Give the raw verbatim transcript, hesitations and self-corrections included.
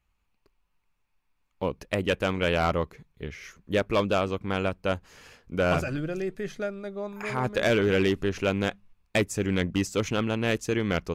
ott egyetemre járok, és gyeplabdázok mellette, de... Az előrelépés lenne, gondolom? Hát előrelépés lenne, egyszerűnek biztos nem lenne egyszerű, mert